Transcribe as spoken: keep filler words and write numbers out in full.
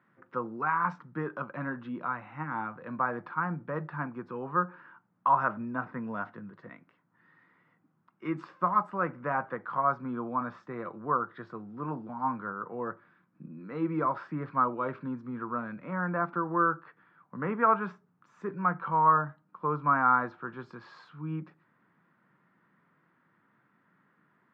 the last bit of energy I have, and by the time bedtime gets over, I'll have nothing left in the tank. It's thoughts like that that cause me to want to stay at work just a little longer, or maybe I'll see if my wife needs me to run an errand after work, or maybe I'll just sit in my car, close my eyes for just a sweet